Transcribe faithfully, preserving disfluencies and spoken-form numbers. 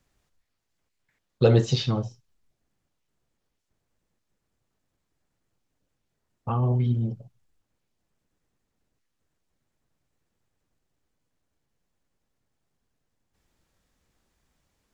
La médecine chinoise. Ah oui.